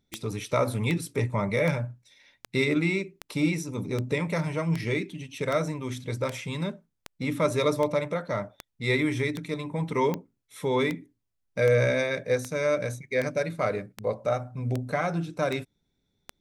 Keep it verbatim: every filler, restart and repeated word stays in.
os Estados Unidos percam a guerra, ele quis, eu tenho que arranjar um jeito de tirar as indústrias da China e fazê-las voltarem para cá. E aí o jeito que ele encontrou foi é, essa, essa guerra tarifária, botar um bocado de tarifa